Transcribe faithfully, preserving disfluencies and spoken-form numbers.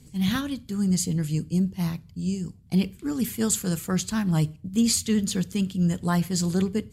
And how did doing this interview impact you? And it really feels for the first time like these students are thinking that life is a little bit